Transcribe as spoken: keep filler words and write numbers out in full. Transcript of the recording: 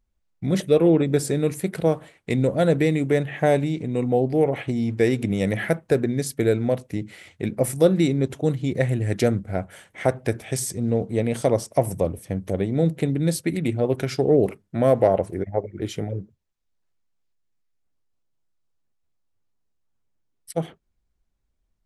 مش ضروري، بس انه الفكرة انه انا بيني وبين حالي انه الموضوع راح يضايقني، يعني حتى بالنسبة للمرتي الافضل لي انه تكون هي اهلها جنبها، حتى تحس انه يعني خلص افضل. فهمت علي؟ ممكن بالنسبة لي هذا كشعور، ما بعرف اذا هذا الاشي ممكن. صح.